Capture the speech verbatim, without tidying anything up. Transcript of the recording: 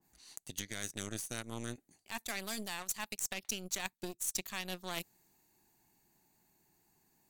Did you guys notice that moment? After I learned that, I was half expecting jackboots to kind of like